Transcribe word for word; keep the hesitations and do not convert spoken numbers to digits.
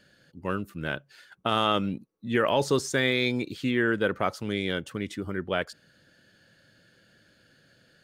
learn from that. Um, you're also saying here that approximately uh, twenty-two hundred blacks